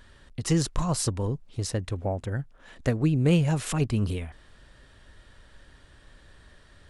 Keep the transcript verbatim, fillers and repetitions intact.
"It is possible," he said to Walter, "that we may have fighting here."